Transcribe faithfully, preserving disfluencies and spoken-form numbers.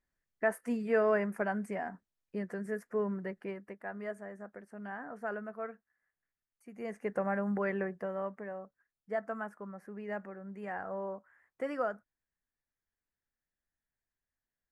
castillo en Francia. Y entonces, pum, de que te cambias a esa persona. O sea, a lo mejor sí tienes que tomar un vuelo y todo, pero ya tomas como su vida por un día. O te digo,